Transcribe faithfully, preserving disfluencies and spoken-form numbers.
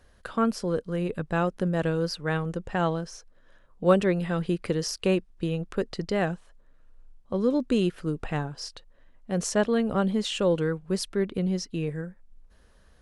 consolately about the meadows round the palace, wondering how he could escape being put to death, a little bee flew past, and settling on his shoulder whispered in his ear,